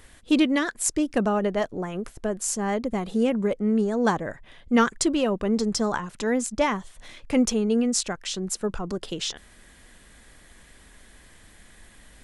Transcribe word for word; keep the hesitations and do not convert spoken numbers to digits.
He did not speak about it at length, but said that he had written me a letter, not to be opened until after his death, containing instructions for publication.